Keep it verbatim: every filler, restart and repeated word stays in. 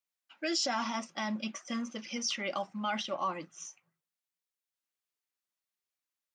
Russia has an extensive history of martial arts.